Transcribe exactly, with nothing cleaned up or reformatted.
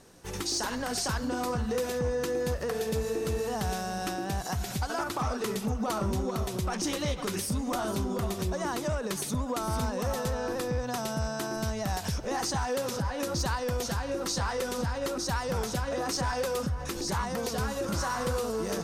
ṣáná ṣáná wọlé ọlọ́pàá ò lè mú wa o pàjẹ́lẹ̀ kò lè sú wa o ọyà yóò lè sú wa oya ṣayó ṣayó ṣayó ṣayó ṣayó ṣayó ṣayó ṣayó ṣayó ṣayó ṣayó.